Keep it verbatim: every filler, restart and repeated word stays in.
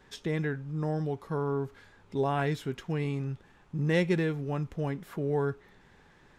Standard normal curve lies between negative one point four